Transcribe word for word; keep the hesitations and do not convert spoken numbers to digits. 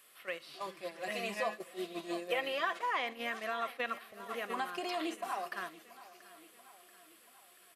fresh. Okay, lakini sio kufungulia. Yaani hata yani amelala pia na kufungulia mama. Unafikiri hiyo ni sawa?